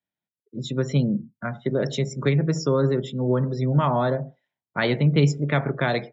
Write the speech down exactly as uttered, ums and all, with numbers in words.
E, tipo assim, a fila tinha cinquenta pessoas, eu tinha o ônibus em uma hora. Aí eu tentei explicar para o cara que